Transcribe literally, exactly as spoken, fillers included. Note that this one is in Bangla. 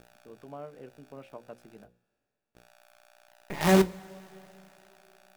তো তোমার এরকম কোনো শখ আছে কিনা? হ্যাঁ,